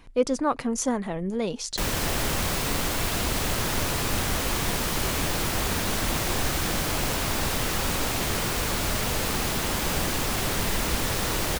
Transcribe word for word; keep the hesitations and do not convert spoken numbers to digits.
It does not concern her in the least.